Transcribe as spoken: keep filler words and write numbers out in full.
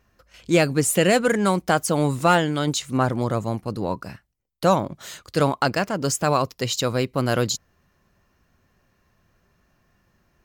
jakby srebrną tacą walnąć w marmurową podłogę. Tą, którą Agata dostała od teściowej po narodzinach.